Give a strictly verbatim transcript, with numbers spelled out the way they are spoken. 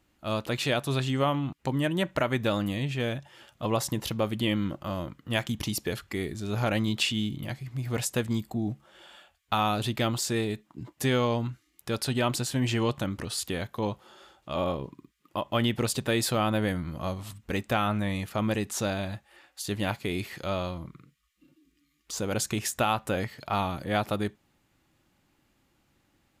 Takže já to zažívám poměrně pravidelně, že vlastně třeba vidím nějaký příspěvky ze zahraničí, nějakých mých vrstevníků a říkám si, tyjo, tyjo, co dělám se svým životem prostě, jako uh, oni prostě tady jsou, já nevím, v Británii, v Americe, prostě v nějakých uh, severských státech a já tady